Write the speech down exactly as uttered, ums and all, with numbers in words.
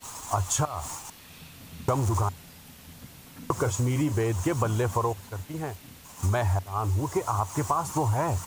اچھا، کم دکان تو کشمیری بید کے بلے فروخت کرتی ہیں۔ میں حیران ہوں کہ آپ کے پاس وہ ہے۔